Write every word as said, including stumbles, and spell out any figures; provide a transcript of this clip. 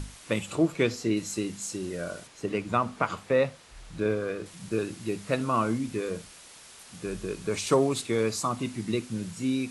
ben, je trouve que c'est c'est c'est euh, c'est l'exemple parfait de de il y a tellement eu de de de, de choses que Santé publique nous dit,